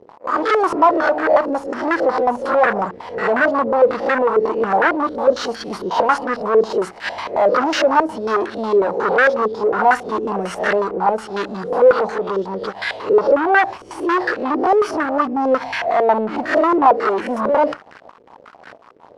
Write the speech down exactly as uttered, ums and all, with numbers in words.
Андрес добавил атмосферу платформу, де можна було підтримувати і народну творчість, і сучасну творчість, тому що у нас є і художники, у нас є і майстри, у нас є і фотохудожники. Тому всіх людей сьогодні підтримати і збирати